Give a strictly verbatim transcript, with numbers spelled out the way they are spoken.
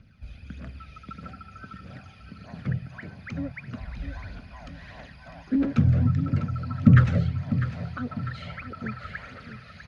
Ouch.